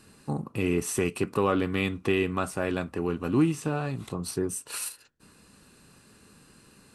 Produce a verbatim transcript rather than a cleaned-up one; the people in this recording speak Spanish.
¿no? Eh, sé que probablemente más adelante vuelva Luisa, entonces